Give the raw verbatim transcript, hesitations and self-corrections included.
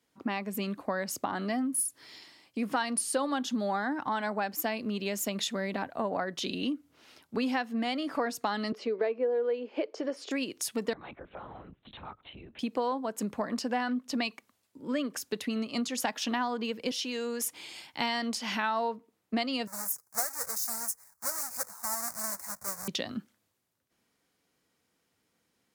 magazine correspondence. You can find so much more on our website, media sanctuary dot org. We have many correspondents who regularly hit to the streets with their microphones to talk to people, what's important to them, to make links between the intersectionality of issues and how many of these larger issues really hit home in the capital region.